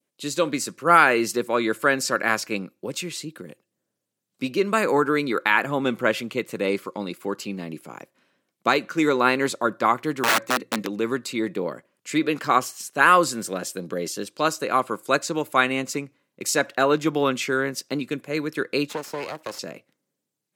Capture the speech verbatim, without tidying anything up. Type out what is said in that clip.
Just don't be surprised if all your friends start asking, what's your secret? Begin by ordering your at-home impression kit today for only fourteen ninety-five. Bite Clear aligners are doctor-directed and delivered to your door. Treatment costs thousands less than braces, plus they offer flexible financing, accept eligible insurance, and you can pay with your H S A F S A.